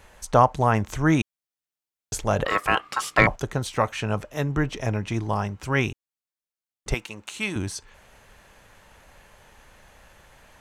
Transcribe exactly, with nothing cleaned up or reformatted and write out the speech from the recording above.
Stop Line three. Led effort to stop the construction of Enbridge Energy Line three. Taking cues